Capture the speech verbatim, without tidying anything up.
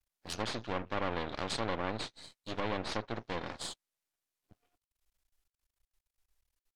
Es va situar en paral·lel als alemanys i va llançar torpedes.